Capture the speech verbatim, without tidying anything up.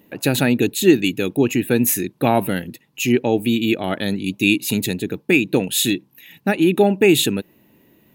加上一个治理的过去分词 governed G O V E R N E D 形成这个被动式。那移工被什么